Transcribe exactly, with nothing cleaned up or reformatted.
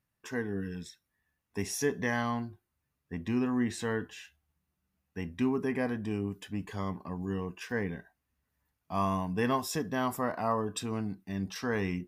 trader is they sit down, they do the research, they do what they got to do to become a real trader. Um, they don't sit down for an hour or two and, and trade.